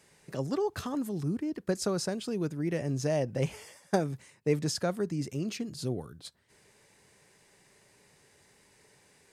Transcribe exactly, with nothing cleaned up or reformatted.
a little convoluted, but so essentially with Rita and Zed, they have, they've discovered these ancient Zords.